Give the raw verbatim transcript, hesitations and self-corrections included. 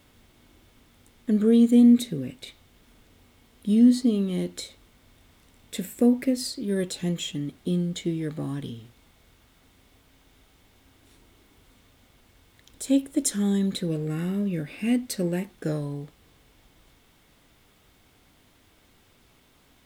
and breathe into it, using it to focus your attention into your body. Take the time to allow your head to let go